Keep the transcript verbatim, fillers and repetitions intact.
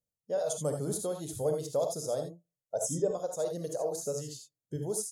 Ja, erstmal grüßt euch, ich freue mich da zu sein. Als Liedermacher zeichne ich mich aus, dass ich bewusst